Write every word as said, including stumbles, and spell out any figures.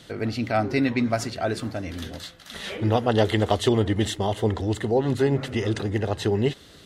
wenn ich in Quarantäne bin, was ich alles unternehmen muss. Nun hat man ja Generationen, die mit Smartphone groß geworden sind, die ältere Generation nicht.